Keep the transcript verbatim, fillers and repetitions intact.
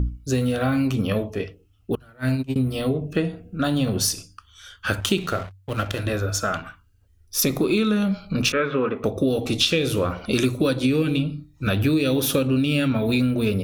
zenye rangi nyeupe. Una rangi nyeupe na nyeusi. Hakika unapendeza sana. Siku ile mchezo ulipokuwa ukichezwa ilikuwa jioni, na juu ya uso wa dunia mawingu yenye